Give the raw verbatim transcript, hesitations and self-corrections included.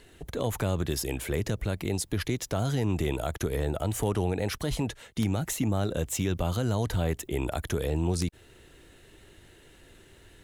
Hauptaufgabe des Inflator-Plugins besteht darin, den aktuellen Anforderungen entsprechend die maximal erzielbare Lautheit in aktuellen Musik